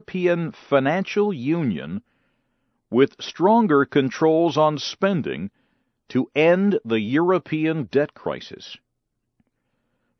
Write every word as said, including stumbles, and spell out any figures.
European Financial Union with stronger controls on spending to end the European debt crisis.